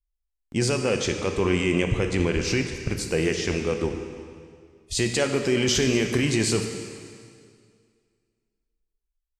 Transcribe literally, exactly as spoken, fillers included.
и задачи, которые ей необходимо решить в предстоящем году. Все тяготы и лишения кризисов